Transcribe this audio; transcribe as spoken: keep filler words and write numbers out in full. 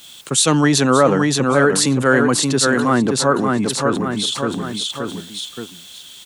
For some reason or other, the pirate seemed very much disinclined to part with these prisoners.